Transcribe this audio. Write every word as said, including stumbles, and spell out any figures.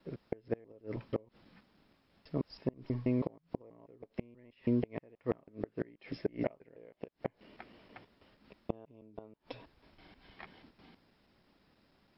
There's very little something going on the routine changing at it around the reach the out there and